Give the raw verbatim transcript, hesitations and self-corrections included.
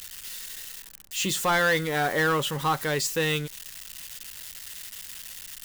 She's firing uh, arrows from Hawkeye's thing.